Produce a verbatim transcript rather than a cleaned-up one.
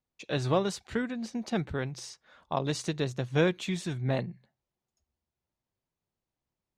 as well as prudence and temperance, are listed as the virtues of men.